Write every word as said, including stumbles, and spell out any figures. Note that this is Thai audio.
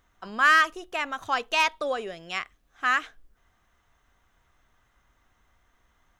มากที่แกมาคอยแก้ตัวอยู่อย่างเงี้ยฮะ